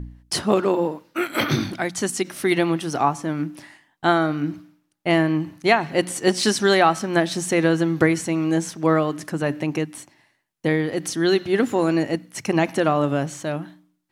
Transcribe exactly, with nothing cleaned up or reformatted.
total artistic freedom, which was awesome. Um, and yeah, it's it's just really awesome that Shiseido's embracing this world, because I think it's there it's really beautiful and it, it's connected all of us. So